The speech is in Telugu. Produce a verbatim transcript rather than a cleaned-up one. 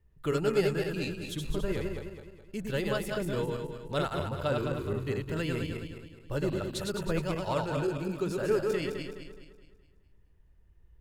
ఇక్కడున్న మీ అందరికీ శుభోదయం. ఈ త్రైమాసికంలో మన అమ్మకాలు రెండింతలయ్యాయి. పది లక్షలకు పైగా ఆర్డర్లు ఇంకోసారి వచ్చాయి.